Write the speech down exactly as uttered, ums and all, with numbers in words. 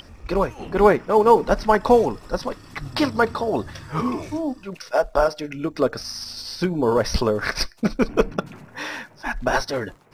Get away! Get away! No, no! That's my coal! That's my... Killed my coal! Oh, you fat bastard! You look like a sumo wrestler! Fat bastard!